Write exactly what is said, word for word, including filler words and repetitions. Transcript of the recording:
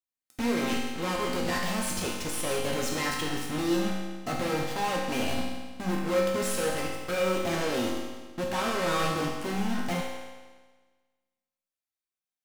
Robert did not hesitate to say that his master was mean, a very hard man, who would work his servants early and late, without allowing them food and